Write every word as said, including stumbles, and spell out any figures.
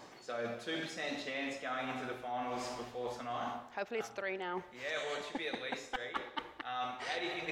So two percent chance going into the finals before tonight. Hopefully it's um, three now. Yeah, well, it should be at least three. Um, how do you think